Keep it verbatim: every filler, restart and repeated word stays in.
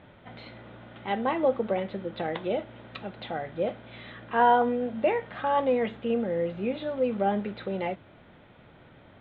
At my local branch of the Target, of Target, um, their Conair steamers usually run between, I